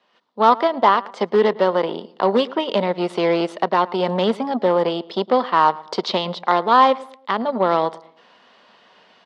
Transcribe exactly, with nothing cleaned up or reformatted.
Welcome back to Bootability, a weekly interview series about the amazing ability people have to change our lives and the world